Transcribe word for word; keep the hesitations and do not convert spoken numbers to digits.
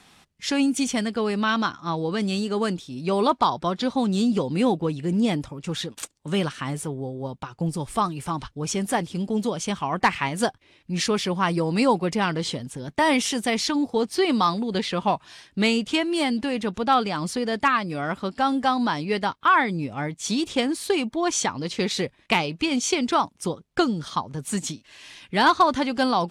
收音机前的各位妈妈啊，我问您一个问题，有了宝宝之后，您有没有过一个念头，就是为了孩子，我我把工作放一放吧，我先暂停工作，先好好带孩子。你说实话，有没有过这样的选择？但是在生活最忙碌的时候，每天面对着不到两岁的大女儿和刚刚满月的二女儿，吉田穗波想的却是改变现状，做更好的自己。然后她就跟老公